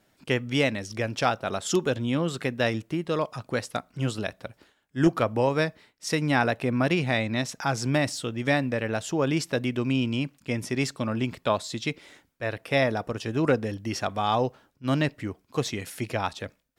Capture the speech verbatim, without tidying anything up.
che viene sganciata la super news che dà il titolo a questa newsletter. Luca Bove segnala che Marie Haynes ha smesso di vendere la sua lista di domini che inseriscono link tossici perché la procedura del disavow non è più così efficace.